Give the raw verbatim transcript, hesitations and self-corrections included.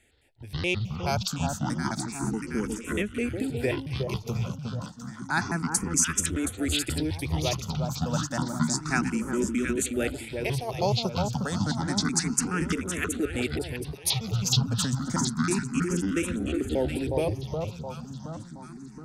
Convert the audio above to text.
They have to figure out and if they do that, it don't help. I have twenty-six twenty-three sticklers because I feel like that mentality will be able to be like, it's also great, but it takes some time getting acclimated to these temperatures because they even they are really well.